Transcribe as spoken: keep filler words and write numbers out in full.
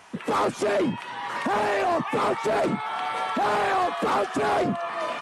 Fauci! Hail Fauci! Hail Fauci!